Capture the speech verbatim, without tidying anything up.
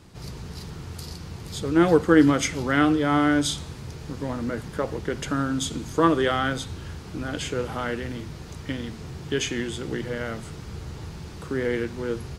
So now we're pretty much around the eyes. We're going to make a couple of good turns in front of the eyes, and that should hide any, any issues that we have created with